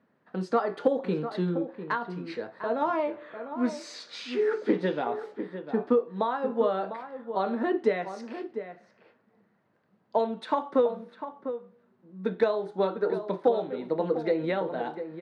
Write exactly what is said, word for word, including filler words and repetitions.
and started talking started to talking our to teacher, and I, and I was stupid enough, stupid enough to put my, to work, put my work on her desk, on, her desk, on top of on top of the girl's work that was before me, the one that was getting yelled at.